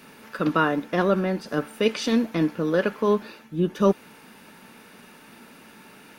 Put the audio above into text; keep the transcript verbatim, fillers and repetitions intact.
combined elements of fiction and political utopia.